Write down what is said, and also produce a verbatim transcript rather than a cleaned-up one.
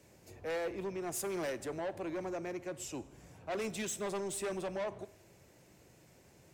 É, iluminação em L E D, é o maior programa da América do Sul. Além disso, nós anunciamos a maior...